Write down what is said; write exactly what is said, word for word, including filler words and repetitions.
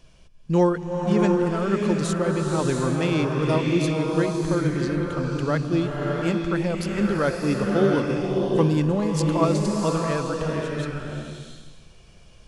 nor even an article describing how they were made without losing a great part of his income directly and perhaps indirectly the whole of it from the annoyance caused to other advertisers.